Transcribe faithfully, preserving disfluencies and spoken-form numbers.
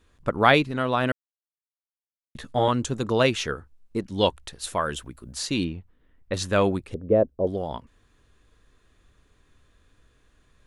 But right in our line of on to the glacier, it looked, as far as we could see, as though we could get along.